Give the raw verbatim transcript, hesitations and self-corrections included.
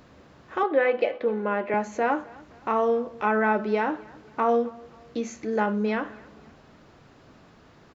how do I get to Madrasah Al Arabiah Al Islamiah?